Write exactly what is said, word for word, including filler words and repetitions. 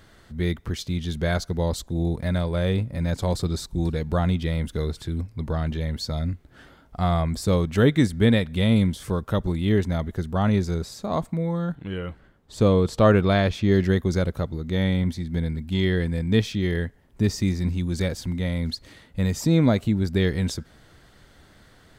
big prestigious basketball school in L A, and that's also the school that Bronny James goes to, LeBron James' son. Um, so Drake has been at games for a couple of years now because Bronny is a sophomore. Yeah. So it started last year. Drake was at a couple of games. He's been in the gear. And then this year, this season, he was at some games. And it seemed like he was there in support.